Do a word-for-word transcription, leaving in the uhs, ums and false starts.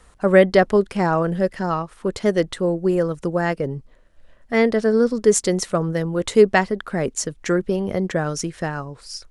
A red-dappled cow and her calf were tethered to a wheel of the wagon, and at a little distance from them were two battered crates of drooping and drowsy fowls.